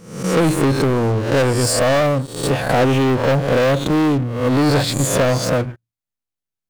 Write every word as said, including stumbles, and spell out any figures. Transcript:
foi feito pra ver só cercado de concreto e luz artificial, sabe?